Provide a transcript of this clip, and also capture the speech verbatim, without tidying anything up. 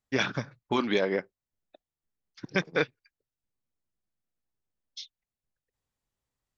या फोन भी आ गया।